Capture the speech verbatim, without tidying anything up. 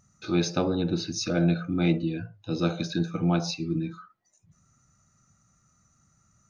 своє ставлення до соціальних медіа та захисту інформації в них.